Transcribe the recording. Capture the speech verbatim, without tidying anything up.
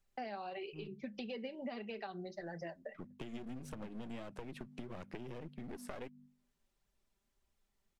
है और एक छुट्टी के दिन घर के काम में चला जाता है। छुट्टी के दिन समझ में नहीं आता कि छुट्टी वाकई है, क्योंकि सारे